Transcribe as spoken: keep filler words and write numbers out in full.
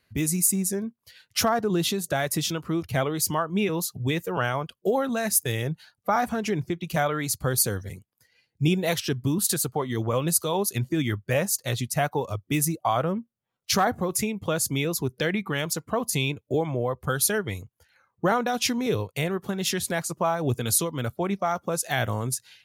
busy season? Try delicious dietitian-approved calorie-smart meals with around or less than five hundred fifty calories per serving. Need an extra boost to support your wellness goals and feel your best as you tackle a busy autumn? Try Protein Plus meals with thirty grams of protein or more per serving. Round out your meal and replenish your snack supply with an assortment of forty-five plus add-ons